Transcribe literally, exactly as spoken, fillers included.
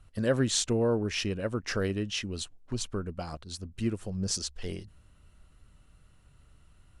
In every store where she had ever traded, she was whispered about as the beautiful Missus Page.